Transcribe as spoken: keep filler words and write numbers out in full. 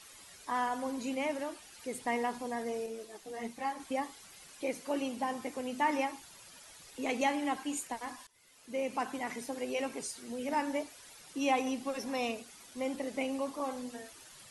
a Montenegro, que está en la zona de, la zona de Francia, que es colindante con Italia, y allí había una pista de patinaje sobre hielo que es muy grande, y ahí pues me, me entretengo con,